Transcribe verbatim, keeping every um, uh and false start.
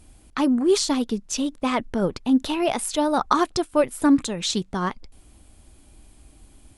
I wish I could take that boat and carry Estrella off to Fort Sumter, she thought.